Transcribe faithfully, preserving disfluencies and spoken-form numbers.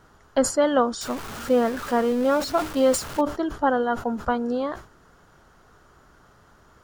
Es celoso, fiel, cariñoso y es útil para la compañía.